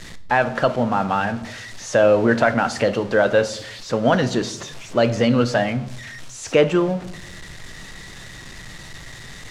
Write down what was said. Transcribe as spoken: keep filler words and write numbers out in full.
I have a couple in my mind. So we were talking about schedule throughout this. So one is just, like Zane was saying, schedule